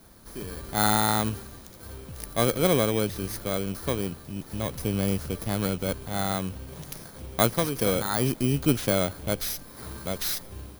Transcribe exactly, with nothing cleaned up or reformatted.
Yeah. Um, I've got a lot of ways to describe it, probably not too many for camera, but um, I'd probably do it. Nah, he's, he's a good fella. That's, that's